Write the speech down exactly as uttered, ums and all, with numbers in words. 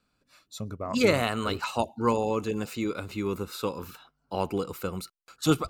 sung about. Yeah, and like Hot Rod and a few a few other sort of odd little films. So